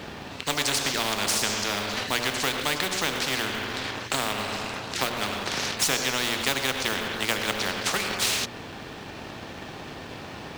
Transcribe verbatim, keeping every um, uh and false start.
let me just be honest, and uh, my good friend, my good friend Peter um, Putnam said, you know, you got to get up there, you got to get up there and preach.